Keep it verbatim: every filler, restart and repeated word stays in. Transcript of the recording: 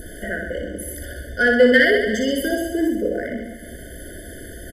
happens. On the night Jesus was born,